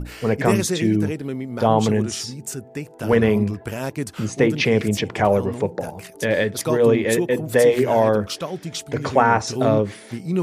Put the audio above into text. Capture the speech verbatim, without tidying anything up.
when it comes to dominance, winning, and state championship caliber football. It's really, it, it, they are the class of